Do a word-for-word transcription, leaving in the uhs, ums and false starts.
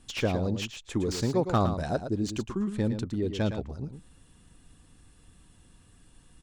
challenged to a single combat that is to prove him to be a gentleman,